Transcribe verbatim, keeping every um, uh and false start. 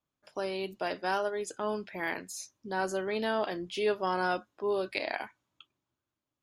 Played by Valerie's own parents, Nazareno and Giovanna Buoguer.